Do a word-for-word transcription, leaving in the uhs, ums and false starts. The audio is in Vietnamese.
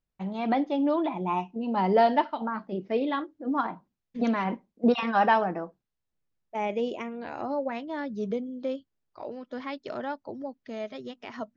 Bạn nghe bánh tráng nướng Đà Lạt nhưng mà lên đó không ăn thì phí lắm, đúng rồi. Nhưng mà đi ăn ở đâu là được? Bà đi ăn ở quán ờ, dì Đinh đi, cũng tôi thấy chỗ đó cũng ok đó, giá cả hợp